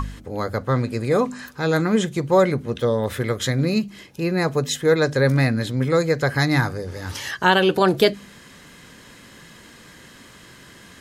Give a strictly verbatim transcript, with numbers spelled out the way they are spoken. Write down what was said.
που αγαπάμε και δυο, αλλά νομίζω και η πόλη που το φιλοξενεί είναι από τις πιο λατρεμένες. Μιλώ για τα Χανιά βέβαια. Άρα λοιπόν και